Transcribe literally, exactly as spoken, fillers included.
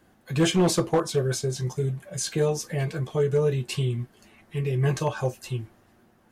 Additional support services include a skills and employability team and a mental health team.